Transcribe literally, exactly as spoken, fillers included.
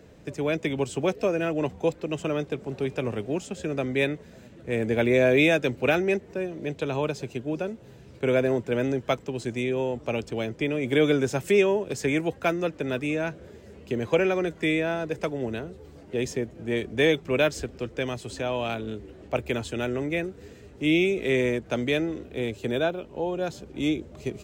Este Chihuahua que por supuesto va a tener algunos costos, no solamente desde el punto de vista de los recursos, sino también eh, de calidad de vida temporalmente, mientras las obras se ejecutan, pero que va a tener un tremendo impacto positivo para los chihuahuentinos. Y creo que el desafío es seguir buscando alternativas que mejoren la conectividad de esta comuna, y ahí se de, debe explorar, ¿cierto?, el tema asociado al Parque Nacional Longuén, y eh, también eh, generar obras y